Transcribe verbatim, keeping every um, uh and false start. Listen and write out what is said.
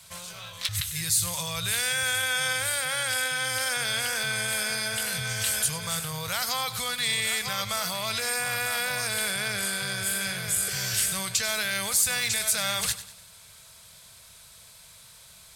یه سواله تو منو رها کنی نه محاله نوکر حسینتم